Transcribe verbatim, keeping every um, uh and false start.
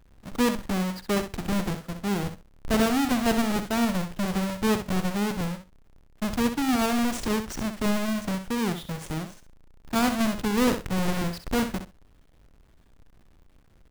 good things work together for good, but only the Heavenly Father can bring good out of evil. And taking all mistakes and failings and foolishnesses, God went to work when they was perfect